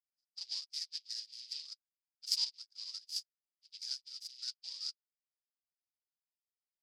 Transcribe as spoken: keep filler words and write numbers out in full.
I walk everywhere in New York. I sold my cars. If we gotta go somewhere far,